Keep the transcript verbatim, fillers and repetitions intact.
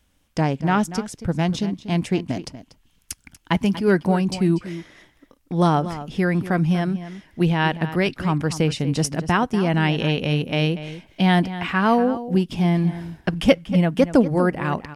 Diagnostics, Prevention, and Treatment. I think you are going to love hearing from him. We had a great conversation just about the N I A A A and how we can get, you know, get the word out